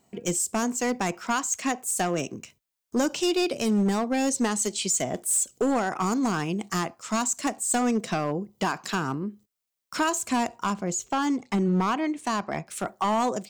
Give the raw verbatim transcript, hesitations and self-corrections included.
is sponsored by Crosscut Sewing. Located in Melrose, Massachusetts, or online at crosscut sewing co dot com, Crosscut offers fun and modern fabric for all of